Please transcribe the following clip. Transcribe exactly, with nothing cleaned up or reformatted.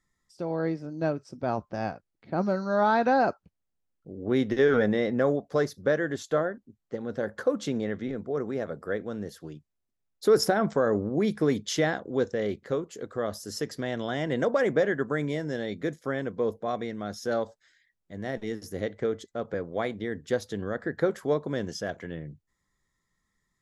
stories and notes about that coming right up. We do, and no place better to start than with our coaching interview. And boy, do we have a great one this week. So it's time for our weekly chat with a coach across the six-man land, and nobody better to bring in than a good friend of both Bobby and myself, and that is the head coach up at White Deer, Justin Rucker. Coach, welcome in this afternoon.